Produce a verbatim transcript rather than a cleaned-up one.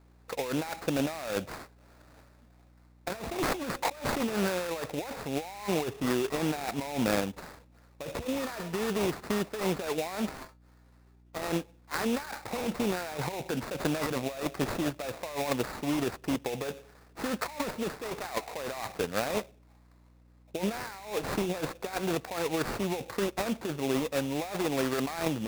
or not to Menards. And I think he was questioning her, like, what's wrong with you in that moment? Like, can you not do these two things at once? And I'm not painting her, I hope, in such a negative light, because she is by far one of the sweetest people, but she would call this mistake out quite often, right? Well, now she has gotten to the point where she will preemptively and lovingly remind me